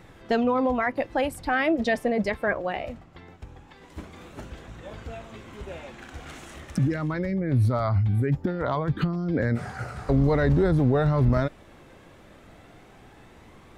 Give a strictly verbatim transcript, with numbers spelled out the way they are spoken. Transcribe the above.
the normal marketplace time, just in a different way. Yeah, my name is uh, Victor Alarcon, and what I do as a warehouse manager